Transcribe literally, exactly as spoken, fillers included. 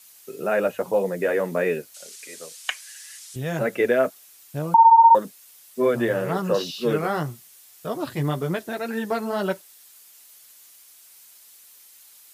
לילה שחור מגיע יום בהיר, אז כאילו, suck it up, good, yeah, it's all good. טוב אחי, מה באמת נראה לי דיברנו על